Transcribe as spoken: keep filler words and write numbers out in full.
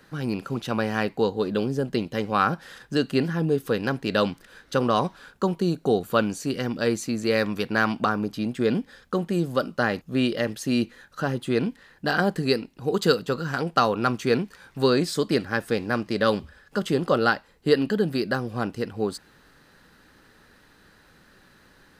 hai nghìn không trăm hai mươi hai của Hội đồng nhân dân tỉnh Thanh Hóa dự kiến hai mươi phẩy năm tỷ đồng. Trong đó, công ty cổ phần xê em a xê giê em Việt Nam ba mươi chín chuyến, công ty vận tải vê em xê hai chuyến đã thực hiện hỗ trợ cho các hãng tàu năm chuyến với số tiền hai phẩy năm tỷ đồng. Các chuyến còn lại hiện các đơn vị đang hoàn thiện hồ sơ.